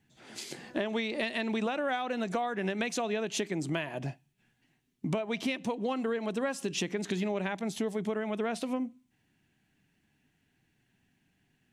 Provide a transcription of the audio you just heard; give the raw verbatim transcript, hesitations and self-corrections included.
And we, and we let her out in the garden. It makes all the other chickens mad. But we can't put Wonder in with the rest of the chickens because you know what happens to her if we put her in with the rest of them?